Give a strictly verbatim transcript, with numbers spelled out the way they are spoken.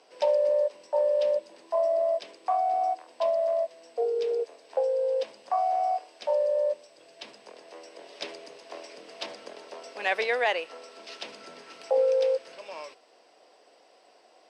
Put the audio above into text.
Whenever you're ready.